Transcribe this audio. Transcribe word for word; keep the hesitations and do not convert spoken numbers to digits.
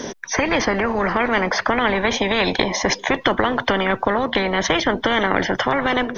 Sellisel juhul halveneks kanali vesi veelgi, sest fütoplanktoni ökoloogiline seisund tõenäoliselt halveneb